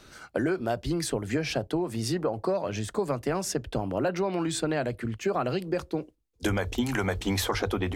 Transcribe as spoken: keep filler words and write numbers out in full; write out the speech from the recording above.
Le mapping sur le vieux château, visible encore jusqu'au vingt et un septembre. L'adjoint montluçonnais à la culture, Alric Berton. De mapping, le mapping sur le château des